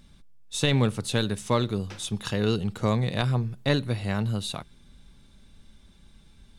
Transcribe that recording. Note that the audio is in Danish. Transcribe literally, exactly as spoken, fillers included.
Samuel fortalte folket, som krævede en konge af ham, alt hvad Herren havde sagt.